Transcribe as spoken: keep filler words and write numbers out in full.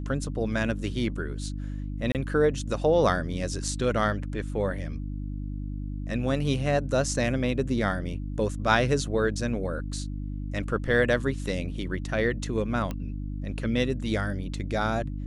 principal men of the Hebrews, and encouraged the whole army as it stood armed before him. And when he had thus animated the army, both by his words and works, and prepared everything, he retired to a mountain, and committed the army to God,